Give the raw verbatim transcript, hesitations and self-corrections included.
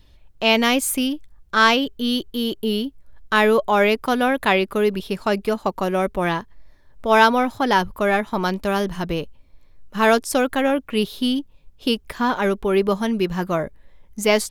N I C, I E ই ই আৰু অৰেকলৰ কাৰিকৰী বিশেষজ্ঞসকলৰ পৰা পৰামৰ্শ লাভ কৰাৰ সমান্তৰালভাৱে ভাৰত চৰকাৰৰ কৃষি, শিক্ষা আৰু পৰিবহণ বিভাগৰ জ্যেষ্ঠ